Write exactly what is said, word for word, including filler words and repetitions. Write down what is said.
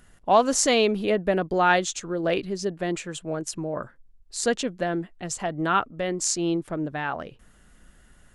All the same, he had been obliged to relate his adventures once more, such of them as had not been seen from the valley.